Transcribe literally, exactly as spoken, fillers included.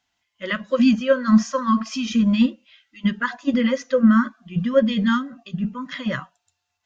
Elle approvisionne en sang oxygéné une partie de l'estomac, du duodénum et du pancréas.